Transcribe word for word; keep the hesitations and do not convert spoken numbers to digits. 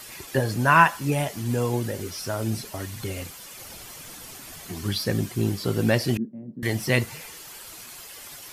does not yet know that his sons are dead. In verse seventeen, so the messenger answered and said,